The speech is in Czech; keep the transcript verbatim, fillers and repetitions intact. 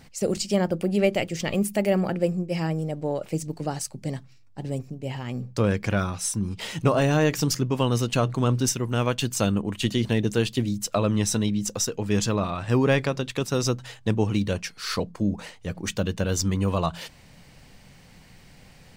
se určitě na to podívejte, ať už na Instagramu Adventní běhání nebo facebooková skupina Adventní běhání. To je krásný. No a já, jak jsem sliboval na začátku, mám ty srovnávače cen, určitě jich najdete ještě víc, ale mě se nejvíc asi ověřila heureka tečka cé zet nebo hlídač shopů, jak už tady Tereza zmiňovala.